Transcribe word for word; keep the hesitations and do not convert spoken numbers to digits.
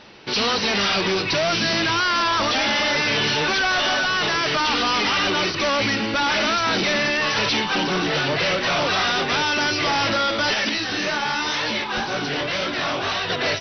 Chosen out, we're chosen out. Let's go with back again. Searching for the real world.